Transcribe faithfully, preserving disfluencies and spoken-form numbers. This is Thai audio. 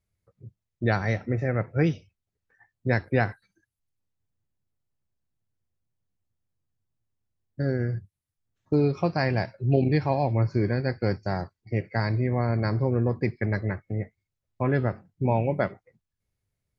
ย้ายอ่ะไม่ใช่แบบเฮ้ยอยากอยากเออคือเข้าใจแหละมุมที่เขาออกมาสื่อน่าจะเกิดจากเหตุการณ์ที่ว่าน้ำท่วมแล้วรถติดกันหนักๆเนี่ยเขาเลยแบบมองว่าแบบ